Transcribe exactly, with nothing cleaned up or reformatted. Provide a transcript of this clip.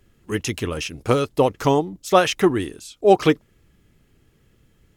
reticulation perth dot com slash careers or click